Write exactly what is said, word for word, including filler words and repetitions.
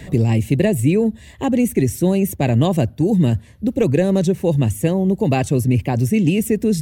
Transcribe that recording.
Life Brasil abre inscrições para a nova turma do Programa de Formação no Combate aos Mercados Ilícitos